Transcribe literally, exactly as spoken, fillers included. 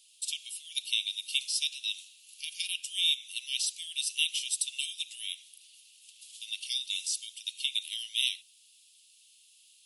stood before the king, and the king said to them, I've had a dream, and my spirit is anxious to know the dream. Then the Chaldeans spoke to the king in Aramaic.